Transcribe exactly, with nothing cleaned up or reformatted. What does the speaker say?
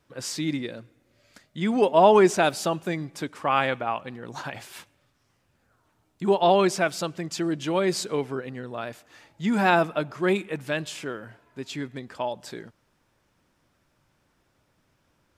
acedia, you will always have something to cry about in your life. You will always have something to rejoice over in your life. You have a great adventure that you have been called to.